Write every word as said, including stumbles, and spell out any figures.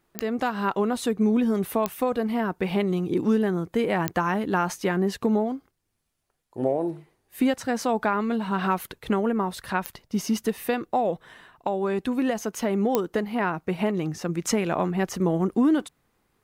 Dem, der har undersøgt muligheden for at få den her behandling i udlandet, det er dig, Lars Stjernes. Godmorgen. Godmorgen. fireogtres år gammel, har haft knoglemarvskræft de sidste fem år, og øh, du vil altså tage imod den her behandling, som vi taler om her til morgen, uden at